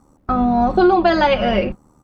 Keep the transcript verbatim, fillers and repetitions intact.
อ๋อคุณลุงเป็นอะไรเอ่ย